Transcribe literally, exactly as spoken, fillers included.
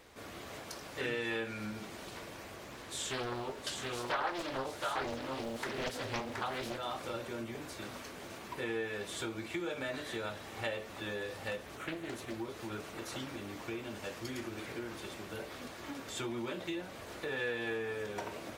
Um, so, so starting off, starting off, there's a hand here after John Unity. Uh, so the Q A manager had uh, had previously worked with a team in Ukraine and had really good experiences with that. So we went here. Uh,